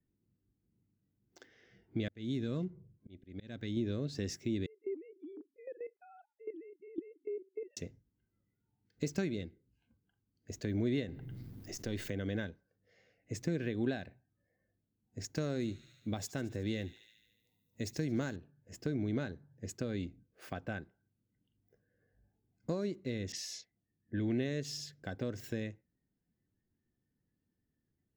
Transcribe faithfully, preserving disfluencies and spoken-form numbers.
Mi apellido, mi primer apellido, se escribe M I R A L L E S. Estoy bien. Estoy muy bien. Estoy fenomenal. Estoy regular. Estoy bastante bien. Estoy mal. Estoy muy mal. Estoy fatal. Hoy es lunes catorce